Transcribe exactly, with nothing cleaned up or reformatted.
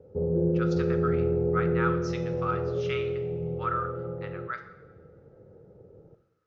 Just a memory. Right now it signifies shade, water, and a reference.